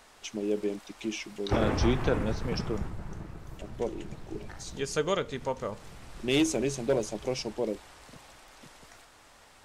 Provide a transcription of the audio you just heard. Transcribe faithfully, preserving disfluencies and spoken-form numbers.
Ćemo jebem ti kišu bolje. Ne, cheater, ne smiješ tu. A boli me kurac. Jesi se gore ti popeo? Nisam, nisam, dole sam prošao pored.